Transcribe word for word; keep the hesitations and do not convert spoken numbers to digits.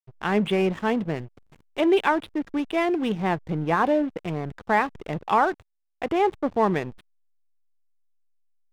I'm Jade Hindman. In the arts this weekend, we have piñatas and craft as art, a dance performance,